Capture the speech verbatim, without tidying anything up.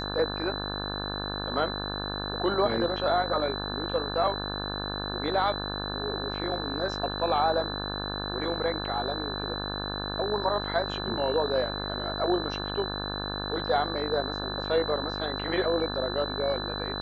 ستات كده، تمام، وكل واحد يا ايوه. باشا قاعد على الكمبيوتر بتاعه وبيلعب، و- وفيهم ناس ابطال عالم وليهم رانك عالمي وكده. اول مره في حياتي اشوف مم. الموضوع ده، يعني انا اول ما شفته قلت يا عم ايه ده، مثلا ده سايبر مثلا كبير قوي للدرجات دي ده، ولا ده ايه؟